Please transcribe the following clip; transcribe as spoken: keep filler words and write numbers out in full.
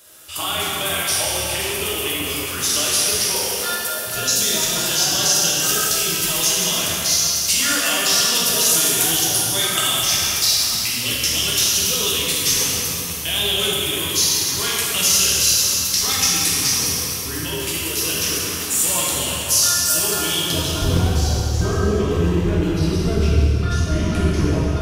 High maximum capability with precise control. This vehicle has less than fifteen thousand miles. Here are some of this vehicle's great options. Electronic stability control, alloy wheels, brake assist, traction control, remote keyless entry, fog lights, four-wheel disc brakes, front-wheel independent suspension, speed control.